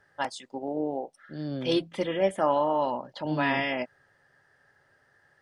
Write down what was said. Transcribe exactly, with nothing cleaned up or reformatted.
가지고 음, 데이트를 해서 음, 정말